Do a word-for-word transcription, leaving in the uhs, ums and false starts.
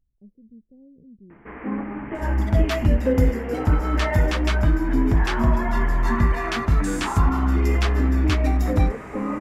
I should be sorry indeed.